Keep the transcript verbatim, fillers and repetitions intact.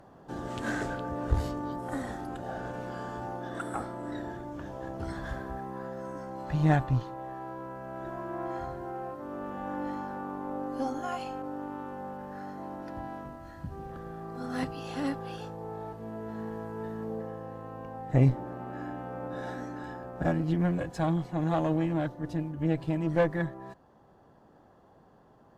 Be happy. Will I? Will I be happy? Hey. Now, did you remember that time on Halloween when I pretended to be a candy beggar?